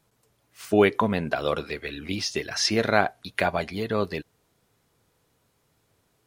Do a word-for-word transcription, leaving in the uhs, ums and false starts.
Fue comendador de Belvís de la Sierra y caballero de la Orden de Santiago.